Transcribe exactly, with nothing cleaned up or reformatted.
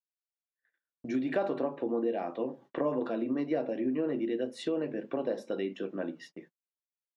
Giudicato troppo moderato, provoca l'immediata riunione di redazione per protesta dei giornalisti.